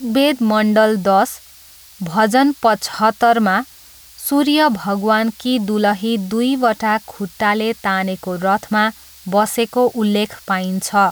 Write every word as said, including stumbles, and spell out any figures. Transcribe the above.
ऋग्वेद मण्डल दस, भजन पचहत्तरमा सूर्य भगवानकी दुलही दुईवटा खुट्टाले तानेको रथमा बसेको उल्लेख पाइन्छ।